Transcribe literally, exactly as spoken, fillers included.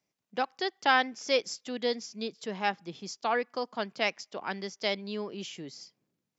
Doctor Tan said students need to have the historical context to understand new issues